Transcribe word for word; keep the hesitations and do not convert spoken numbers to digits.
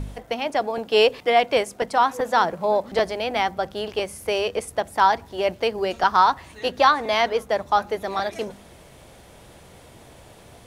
सकते हैं जब उनके रिलेटिव्स पचास हजार हो। जज ने नैब वकील के से इस्तफसार करते हुए कहा कि क्या नैब इस दरख्वास्त जमानत की